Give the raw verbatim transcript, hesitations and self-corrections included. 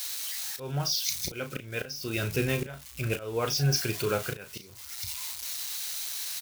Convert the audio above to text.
Thomas fue la primera estudiante negra en graduarse en escritura creativa.